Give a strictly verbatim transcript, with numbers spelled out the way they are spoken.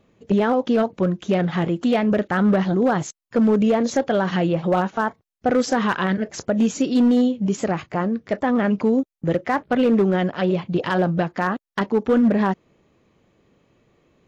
Piao Kiok pun kian hari kian bertambah luas. Kemudian setelah ayah wafat, perusahaan ekspedisi ini diserahkan ke tanganku. Berkat perlindungan ayah di alam baka, aku pun berhasil